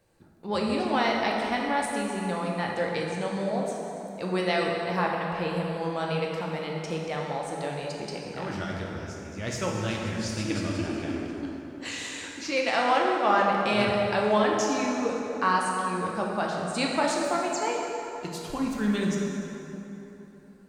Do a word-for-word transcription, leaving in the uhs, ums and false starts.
Well, you know what? I can rest easy knowing that there is no mold without having to pay him more money to come in and take down walls that don't need to be taken I down. wish I could rest easy. I still have nightmares thinking about that guy. Shane, I want to move on and I want to ask you a couple questions. Do you have questions for me today? It's twenty-three minutes